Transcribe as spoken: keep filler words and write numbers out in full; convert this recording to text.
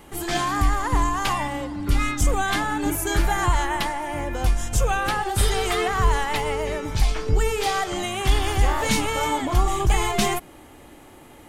Trying to survive, trying to stay alive. We are living in this